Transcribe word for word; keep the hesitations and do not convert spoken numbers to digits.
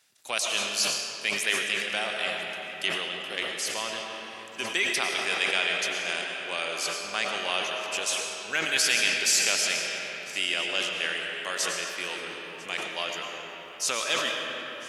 questions, things they were thinking about, and Gabriel and Craig responded. The big topic that they got into in that was Michael Laudrup just reminiscing and discussing the uh, legendary Barca midfielder Michael Laudrup. So every